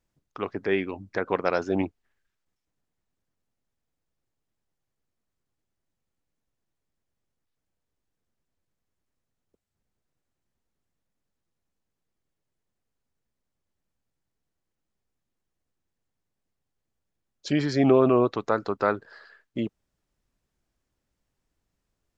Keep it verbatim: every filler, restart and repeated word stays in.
Lo que te digo, te acordarás de mí. Sí, sí, sí, no, no, total, total. Y